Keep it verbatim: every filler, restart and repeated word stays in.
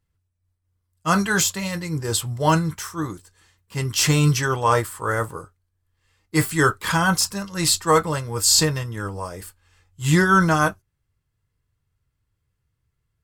Understanding this one truth can change your life forever. If you're constantly struggling with sin in your life, you're not